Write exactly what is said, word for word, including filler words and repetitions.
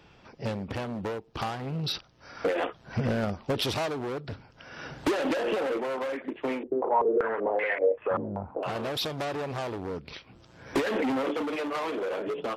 in Pembroke Pines. Yeah. Yeah, which is Hollywood. Yeah, definitely. We're right between Fort Lauderdale and Miami. So, uh, I know somebody in Hollywood. Yeah, you know somebody in Hollywood. I'm just not